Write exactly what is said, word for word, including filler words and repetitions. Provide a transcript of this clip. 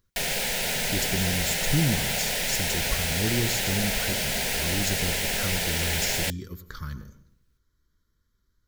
It's been almost two months since a primordial stone titan rose above the Kamigawa city of Kaimel.